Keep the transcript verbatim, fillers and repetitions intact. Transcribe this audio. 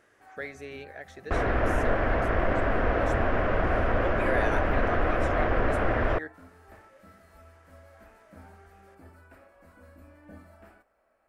crazy. Actually, this one is what we are at. I'm going to talk about Strawberry. This one right here.